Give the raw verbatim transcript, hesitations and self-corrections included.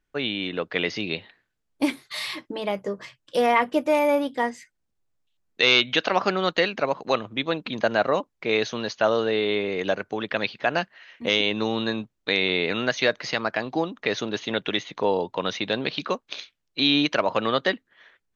y lo que le sigue. Mira tú, eh, ¿a qué te dedicas? Eh, yo trabajo en un hotel, trabajo, bueno, vivo en Quintana Roo, que es un estado de la República Mexicana, Ujú. eh, en un, en, eh, en una ciudad que se llama Cancún, que es un destino turístico conocido en México, y trabajo en un hotel.